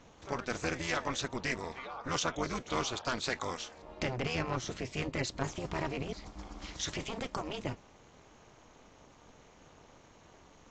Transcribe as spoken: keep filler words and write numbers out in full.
Por tercer día consecutivo, los acueductos están secos. ¿Tendríamos suficiente espacio para vivir? ¿Suficiente comida?